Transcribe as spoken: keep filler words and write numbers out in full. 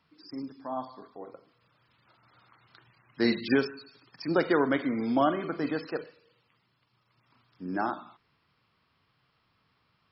It seemed to prosper for them. They just, it seemed like they were making money, but they just kept not